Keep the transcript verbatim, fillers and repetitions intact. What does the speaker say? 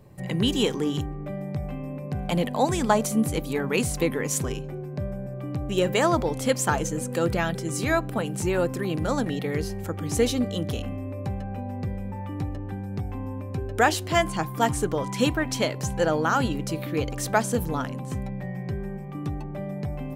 immediately, and it only lightens if you erase vigorously. The available tip sizes go down to zero point zero three millimeters for precision inking. Brush pens have flexible tapered tips that allow you to create expressive lines.